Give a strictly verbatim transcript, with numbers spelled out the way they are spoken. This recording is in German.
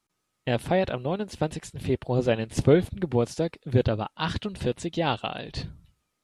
Er feiert am neunundzwanzigsten Februar seinen zwölften Geburtstag, wird aber achtundvierzig Jahre alt.